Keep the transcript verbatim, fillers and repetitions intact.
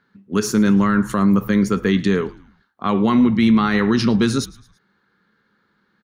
listen and learn from the things that they do. Uh, one would be my original business.